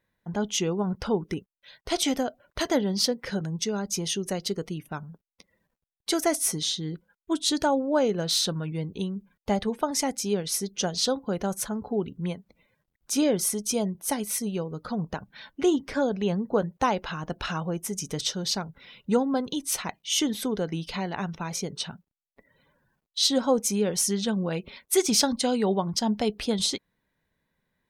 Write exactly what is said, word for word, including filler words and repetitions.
感到绝望透顶，他觉得他的人生可能就要结束在这个地方。就在此时，不知道为了什么原因，歹徒放下吉尔斯，转身回到仓库里面。吉尔斯见再次有了空档，立刻连滚带爬的爬回自己的车上，油门一踩，迅速的离开了案发现场。事后吉尔斯认为自己上交友网站被骗是